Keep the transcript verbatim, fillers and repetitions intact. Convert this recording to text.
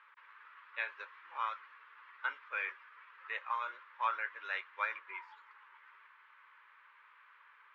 As the fog unfurled, they all hollered like wild beasts.